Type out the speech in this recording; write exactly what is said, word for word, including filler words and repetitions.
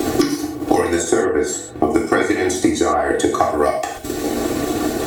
or in the service of the President's desire to cover up.